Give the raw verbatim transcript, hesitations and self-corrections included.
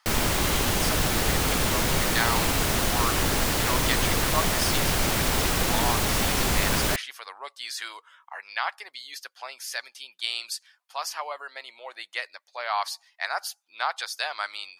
down, or, you know, get treated about this season. It's a long season, man, especially for the rookies who are not going to be used to playing seventeen games, plus however many more they get in the playoffs. And that's not just them. I mean,